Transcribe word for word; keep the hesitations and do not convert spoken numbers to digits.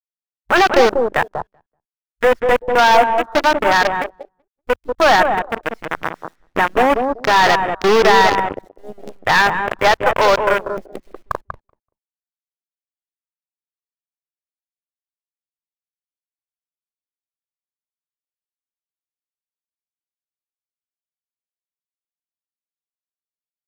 Una pregunta. Respecto a este tema de arte, ¿qué tipo de arte te apasiona? ¿La música, la pintura, la teatro o otro?